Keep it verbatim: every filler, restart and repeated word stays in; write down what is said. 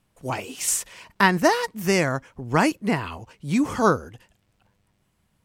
twice. And that there, right now, you heard